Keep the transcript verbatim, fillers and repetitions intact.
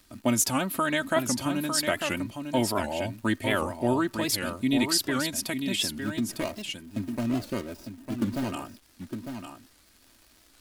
When it's time for an aircraft component inspection, overhaul, repair, or replacement, you need experienced technicians you can trust and friendly service you can count on. You can count on.